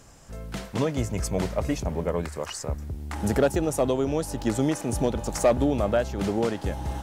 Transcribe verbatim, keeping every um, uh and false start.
Многие из них смогут отлично облагородить ваш сад. Декоративно-садовые мостики изумительно смотрятся в саду, на даче, в дворике.